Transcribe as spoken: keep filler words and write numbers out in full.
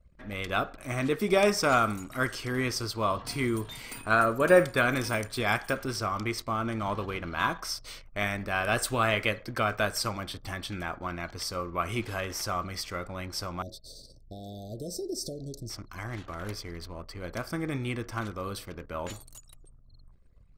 made up. And if you guys um, are curious as well too, uh, what I've done is I've jacked up the zombie spawning all the way to max, and uh, that's why I get got that so much attention that one episode, why you guys saw me struggling so much. Uh, I guess I could start making some iron bars here as well too. I'm definitely going to need a ton of those for the build.